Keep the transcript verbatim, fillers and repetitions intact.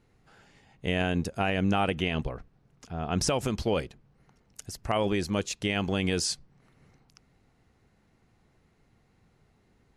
And I am not a gambler. Uh, I'm self-employed. It's probably as much gambling as